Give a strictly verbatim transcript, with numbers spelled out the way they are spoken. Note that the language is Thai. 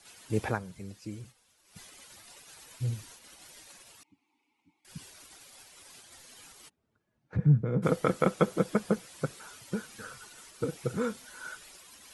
มีพลัง energy อืม